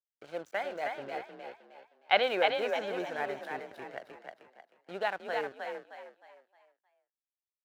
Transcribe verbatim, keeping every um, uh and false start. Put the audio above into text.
him saying that to me. At any rate, this is the reason I didn't choose G P E T. You gotta play.